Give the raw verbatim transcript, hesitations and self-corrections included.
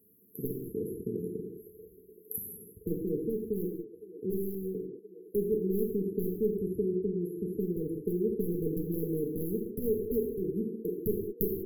But the question is, is it more constructive to say things to someone's face rather than to hear their voice?